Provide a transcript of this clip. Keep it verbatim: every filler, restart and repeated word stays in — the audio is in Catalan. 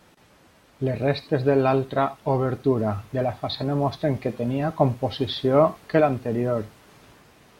Les restes de l'altra obertura de la façana mostren que tenia composició que l'anterior.